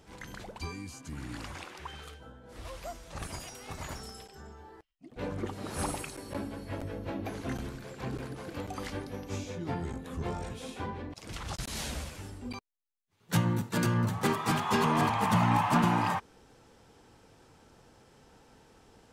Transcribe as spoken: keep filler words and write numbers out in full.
Tasty. Sugar Crush.